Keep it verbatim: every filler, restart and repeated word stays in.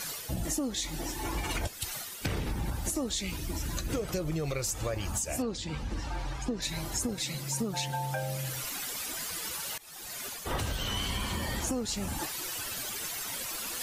Слушай. Слушай. Кто-то в нем растворится. Слушай. Слушай, слушай, слушай. Слушай.